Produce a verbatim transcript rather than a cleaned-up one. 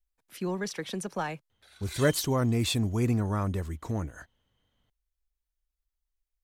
Fuel restrictions apply. With threats to our nation waiting around every corner,